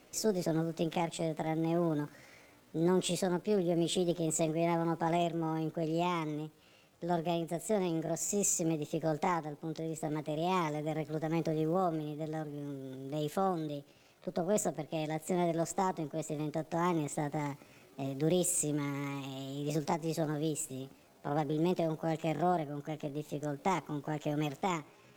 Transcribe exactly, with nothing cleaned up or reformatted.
Studi sono tutti in carcere tranne uno, non ci sono più gli omicidi che insanguinavano Palermo in quegli anni, l'organizzazione è in grossissime difficoltà dal punto di vista materiale, del reclutamento di uomini, dei fondi, tutto questo perché l'azione dello Stato in questi ventotto anni è stata eh, durissima e i risultati si sono visti, probabilmente con qualche errore, con qualche difficoltà, con qualche omertà,